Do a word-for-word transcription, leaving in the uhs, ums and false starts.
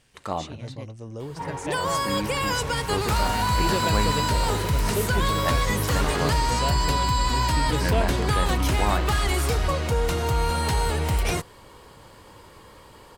She has one of the lowest effects. No, I care about the more.